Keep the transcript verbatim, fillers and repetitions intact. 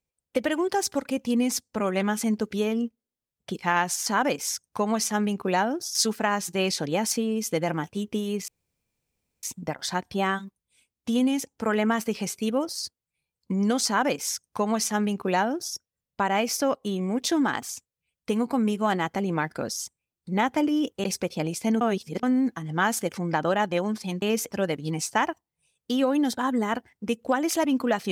¿Te preguntas por qué tienes problemas en tu piel? Quizás sabes cómo están vinculados. Sufras de psoriasis, de dermatitis, de rosácea. ¿Tienes problemas digestivos? ¿No sabes cómo están vinculados? Para esto y mucho más, tengo conmigo a Natalie Marcos. Natalie es especialista en nutrición, además de fundadora de un centro de bienestar, y hoy nos va a hablar de cuál es la vinculación